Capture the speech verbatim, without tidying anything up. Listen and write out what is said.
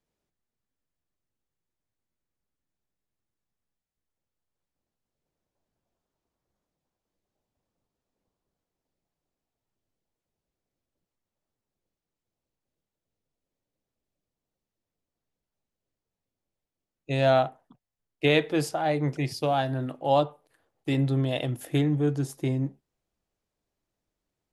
Ja, gäbe es eigentlich so einen Ort, den du mir empfehlen würdest, den